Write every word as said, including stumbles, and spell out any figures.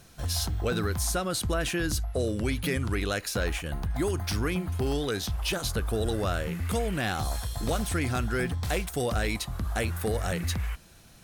Whether it's summer splashes or weekend relaxation, your dream pool is just a call away. Call now, one three hundred, eight four eight, eight four eight.